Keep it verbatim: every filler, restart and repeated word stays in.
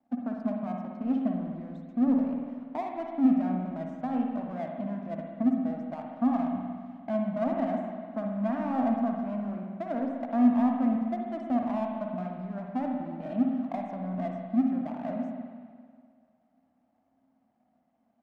The personal consultation with yours truly, all of which can be done through my site over at energetic principles dot com. And bonus, from now until January first, I am offering ten percent off of my year ahead reading, also known as Future Vibes.